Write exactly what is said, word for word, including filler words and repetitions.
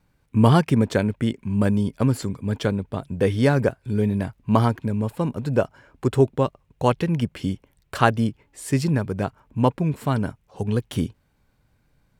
ꯃꯍꯥꯛꯀꯤ ꯃꯆꯥꯅꯨꯄꯤ ꯃꯅꯤ ꯑꯃꯁꯨꯡ ꯃꯆꯥꯅꯨꯄꯥ ꯗꯍꯌꯥꯒ ꯂꯣꯏꯅꯅ ꯃꯍꯥꯛꯅ ꯃꯐꯝ ꯑꯗꯨꯗ ꯄꯨꯊꯣꯛꯄ ꯀꯣꯇꯟꯒꯤ ꯐꯤ, ꯈꯥꯗꯤ ꯁꯤꯖꯤꯟꯅꯕꯗ ꯃꯄꯨꯡ ꯐꯥꯅ ꯍꯣꯡꯂꯛꯈꯤ꯫